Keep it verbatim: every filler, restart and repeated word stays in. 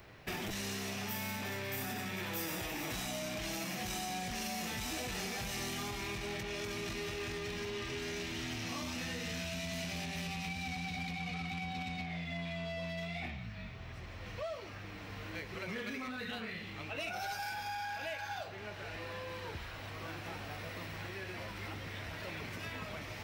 Balik, balik, balik. Balik.